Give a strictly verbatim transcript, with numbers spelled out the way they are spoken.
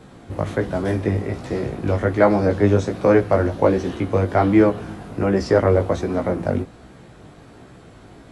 Perfectamente este, los reclamos de aquellos sectores para los cuales el tipo de cambio no le cierra la ecuación de rentabilidad.